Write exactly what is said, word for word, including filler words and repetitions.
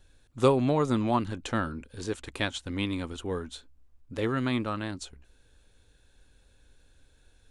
Though more than one had turned, as if to catch the meaning of his words, they remained unanswered.